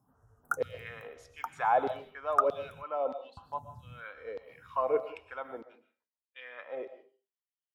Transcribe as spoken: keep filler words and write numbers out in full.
سكيلز عاليه وكده، ولا ولا مواصفات آه، خارقه، كلام من ده. آه،